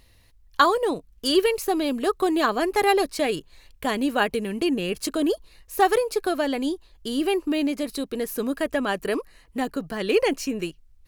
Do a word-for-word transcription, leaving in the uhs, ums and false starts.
అవును, ఈవెంట్ సమయంలో కొన్ని అవాంతరాలొచ్చాయి, కానీ వాటి నుండి నేర్చుకుని, సవరించుకోవాలని ఈవెంట్ మేనేజర్ చూపిన సుముఖత మాత్రం నాకు భలే నచ్చింది.